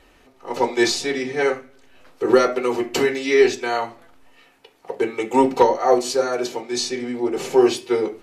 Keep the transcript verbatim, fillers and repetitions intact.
I'm from this city here. Been rapping over twenty years now. I've been in a group called Outsiders from this city. We were the first to